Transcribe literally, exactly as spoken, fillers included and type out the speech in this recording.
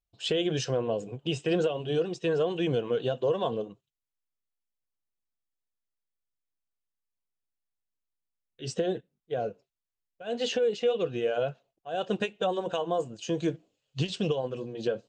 şey gibi düşünmem lazım. İstediğim zaman duyuyorum, istediğim zaman duymuyorum. Ya doğru mu anladım? İste ya bence şöyle şey olurdu ya. Hayatın pek bir anlamı kalmazdı. Çünkü hiç mi dolandırılmayacağım?